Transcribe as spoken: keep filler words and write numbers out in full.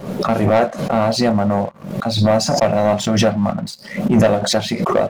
Arribat a Àsia Menor, es va separar dels seus germans i de l'exèrcit croat.